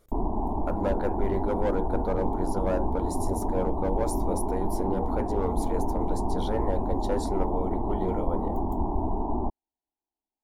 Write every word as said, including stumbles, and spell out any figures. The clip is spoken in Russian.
Однако переговоры, к которым призывает палестинское руководство, остаются необходимым средством достижения окончательного урегулирования.